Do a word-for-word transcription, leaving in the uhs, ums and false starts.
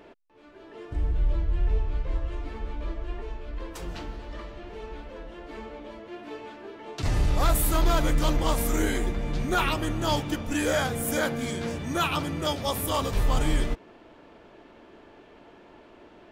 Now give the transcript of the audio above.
الزمالك المصري نعم انه كبرياء ذاتي، نعم انه اصالة فريق.